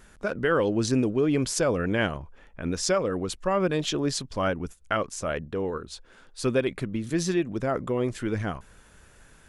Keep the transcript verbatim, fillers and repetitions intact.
That barrel was in the Williams cellar now, and the cellar was providentially supplied with outside doors, so that it could be visited without going through the house.